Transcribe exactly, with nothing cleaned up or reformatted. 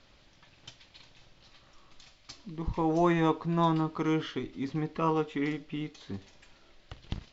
духовое окно на крыше из металлочерепицы